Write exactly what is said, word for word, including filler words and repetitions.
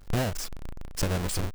Yes, said Emerson.